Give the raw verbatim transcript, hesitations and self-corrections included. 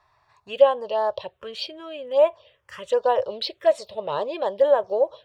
일하느라 바쁜 신우이네 가져갈 음식까지 더 많이 만들라고